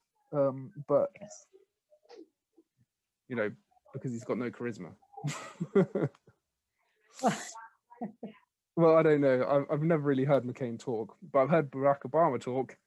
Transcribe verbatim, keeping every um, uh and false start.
um, but yes. you know, because he's got no charisma. Well, I don't know. I've, I've never really heard McCain talk, but I've heard Barack Obama talk,